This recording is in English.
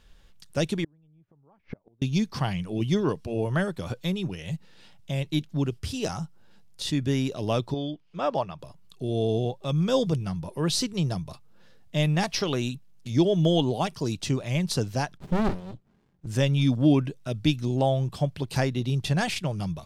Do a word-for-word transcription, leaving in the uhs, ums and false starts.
They could be ringing you from Russia or the Ukraine or Europe or America, anywhere, and it would appear to be a local mobile number or a Melbourne number or a Sydney number. And naturally, you're more likely to answer that call than you would a big, long, complicated international number.